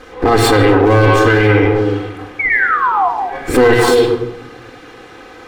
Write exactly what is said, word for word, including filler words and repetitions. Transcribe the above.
Person well trained. Fits.